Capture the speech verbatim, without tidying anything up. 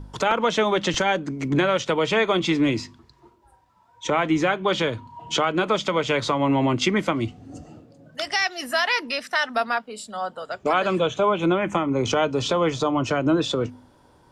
دختر باشه اون بچه، شاید نداشته باشه، یکان چیز نیست، شاید ایزک باشه، شاید نداشته باشه یک سامان مامان. چی میفهمی دیگه؟ میذاره گفتر به ما پیشنهاد داده، شاید هم داشته باشه، نمیفهم دیگه، شاید داشته باشه سامان، شاید نداشته باشه.